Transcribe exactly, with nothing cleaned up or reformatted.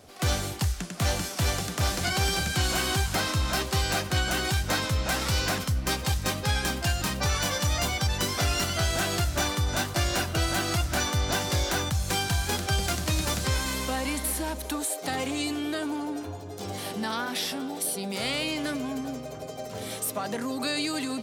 рецепту старинному, нашему семейному, с подругою любимой.